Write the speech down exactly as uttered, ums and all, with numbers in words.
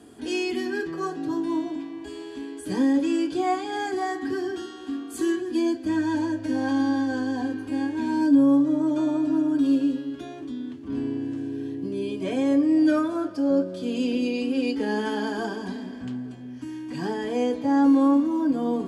いることをさりげなく告げたかったのに、にねんの時が変えたものは